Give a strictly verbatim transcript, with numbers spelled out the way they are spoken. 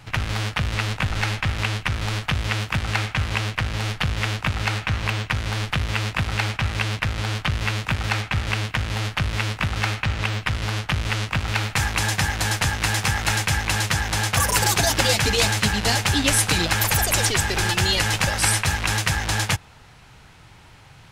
Creatividad y estilo. Chester Magníficos.